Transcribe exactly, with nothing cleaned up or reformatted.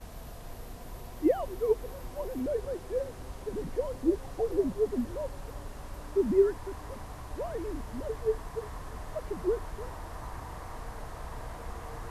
Yeah, I was open on a night like this, and the conscious would have driven up. The lyrics are flying, such a bliss.